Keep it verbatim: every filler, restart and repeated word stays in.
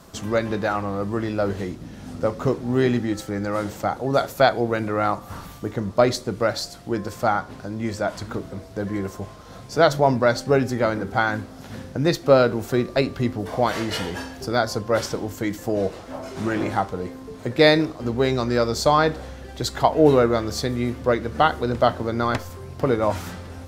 It's render down on a really low heat. They'll cook really beautifully in their own fat. All that fat will render out. We can baste the breast with the fat and use that to cook them. They're beautiful. So that's one breast ready to go in the pan. And this bird will feed eight people quite easily. So that's a breast that will feed four really happily. Again, the wing on the other side, just cut all the way around the sinew, break the back with the back of a knife, pull it off,